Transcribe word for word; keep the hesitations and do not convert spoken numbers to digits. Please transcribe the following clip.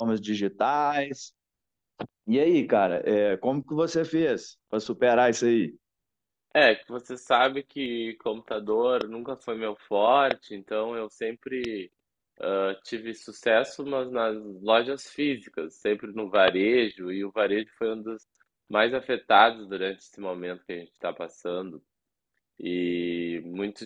plataformas digitais. E aí, cara, é, como que você fez para superar isso aí? É, que você sabe que computador nunca foi meu forte, então eu sempre ah, tive sucesso, mas nas lojas físicas, sempre no varejo, e o varejo foi um dos mais afetados durante esse momento que a gente está passando. E muitos